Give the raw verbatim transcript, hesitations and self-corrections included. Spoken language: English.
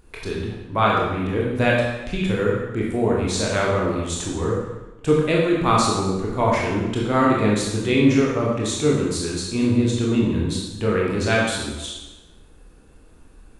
by the reader that Peter, before he set out on his tour, took every possible precaution to guard against the danger of disturbances in his dominions during his absence.